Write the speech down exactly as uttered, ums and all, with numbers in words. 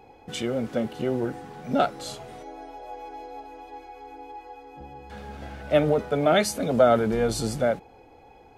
you and think you were nuts. And what the nice thing about it is, is that